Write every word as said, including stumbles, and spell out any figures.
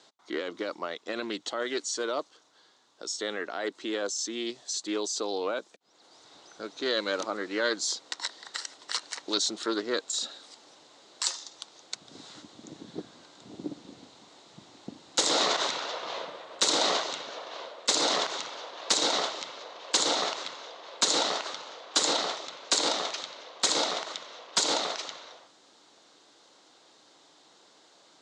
Okay, I've got my enemy target set up, a standard I P S C steel silhouette. Okay, I'm at one hundred yards. Listen for the hits.